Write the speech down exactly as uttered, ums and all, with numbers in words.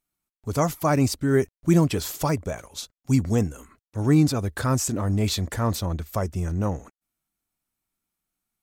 With our fighting spirit, we don't just fight battles, we win them. Marines are the constant our nation counts on to fight the unknown.